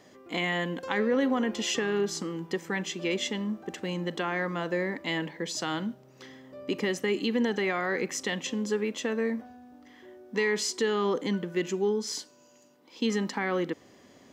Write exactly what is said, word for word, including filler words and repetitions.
And I really wanted to show some differentiation between the Dire Mother and her son, because they, even though they are extensions of each other, they're still individuals. He's entirely different.